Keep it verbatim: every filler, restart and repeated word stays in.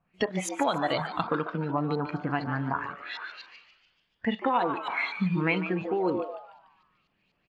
per rispondere a quello che il mio bambino poteva rimandare. Per poi, nel momento in cui